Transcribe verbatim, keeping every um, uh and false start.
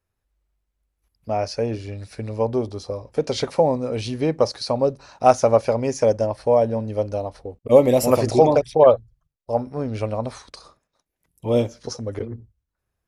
Ah, ça y est, j'ai fait une overdose de ça. En fait, à chaque fois, on- j'y vais parce que c'est en mode, ah, ça va fermer, c'est la dernière fois, allez, on y va la dernière fois. Bah ouais, mais là, On ça l'a fait ferme trois ou demain. quatre fois. Vraiment, oui, mais j'en ai rien à foutre. Ouais. C'est pour ça ma gueule.